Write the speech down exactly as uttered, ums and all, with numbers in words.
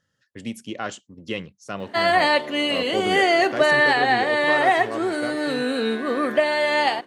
vždycky až v deň samotného podujatia. Tak som tak robili otvárať hlavnú kartu.